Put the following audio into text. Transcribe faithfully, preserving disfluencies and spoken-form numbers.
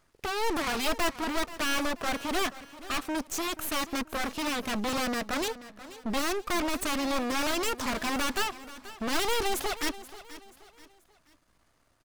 त्यो धैर्यतापूर्वक कालो पर्खेर आफ्नो चेक साथमा पर्खिरहेका बेलामा पनि ब्याङ्क कर्मचारीले मलाई नै थर्काउँदा त मैले रिसले